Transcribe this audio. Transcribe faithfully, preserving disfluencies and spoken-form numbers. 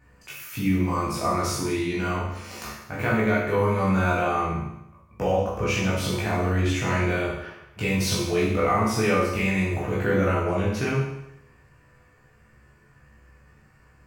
few months, honestly. You know, I kind of got going on that um, bulk, pushing up some calories, trying to gain some weight, but honestly, I was gaining quicker than I wanted to.